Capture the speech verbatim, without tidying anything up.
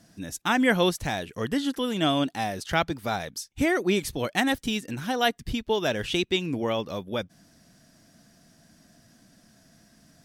I'm your host, Taj, or digitally known as Tropic Vibes. Here, we explore N F Ts and highlight the people that are shaping the world of Web.